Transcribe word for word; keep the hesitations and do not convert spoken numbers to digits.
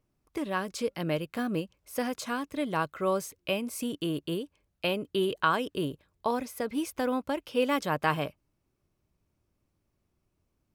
संयुक्त राज्य अमेरिका में सहछात्र lacrosse N C A A, N A आई ए और सभी स्तरों पर खेला जाता है।